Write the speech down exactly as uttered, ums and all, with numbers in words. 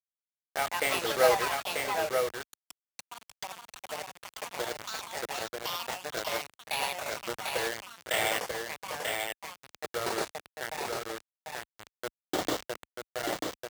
Change the rotor. Change the rotor.